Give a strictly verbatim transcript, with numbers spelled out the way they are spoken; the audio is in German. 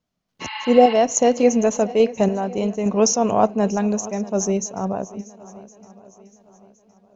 Viele Erwerbstätige sind deshalb Wegpendler, die in den größeren Orten entlang des Genfer Sees arbeiten.